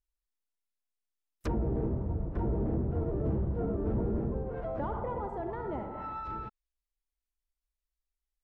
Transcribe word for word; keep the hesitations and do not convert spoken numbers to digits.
doctor அம்மா சொன்னாங்க